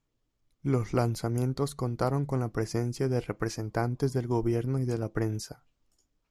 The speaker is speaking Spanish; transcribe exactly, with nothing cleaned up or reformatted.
Los lanzamientos contaron con la presencia de representantes del gobierno y de la prensa.